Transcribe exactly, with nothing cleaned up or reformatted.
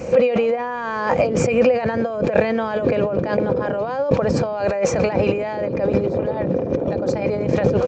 Prioridad el seguirle ganando terreno a lo que el volcán nos ha robado, por eso agradecer la agilidad del Cabildo Insular, la Consejería de Infraestructura.